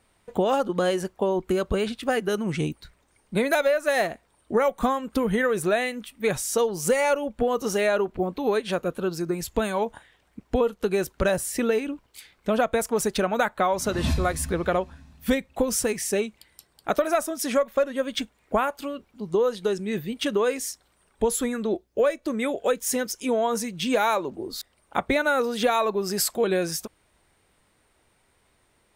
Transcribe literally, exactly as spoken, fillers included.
Recordo, mas com o tempo aí a gente vai dando um jeito. O game da vez é Welcome to Heroes Land, versão zero ponto zero ponto oito, já está traduzido em espanhol e português brasileiro. Então já peço que você tire a mão da calça, deixa o like, se inscreva no canal, vem com o Sensei. A atualização desse jogo foi no dia vinte e quatro de doze de dois mil e vinte e dois, possuindo oito mil oitocentos e onze diálogos. Apenas os diálogos e escolhas estão